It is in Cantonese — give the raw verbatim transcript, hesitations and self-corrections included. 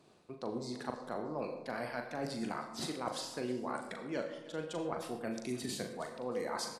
導致及九龍界限街至南設立四環九約，將中環附近建設成維多利亞城。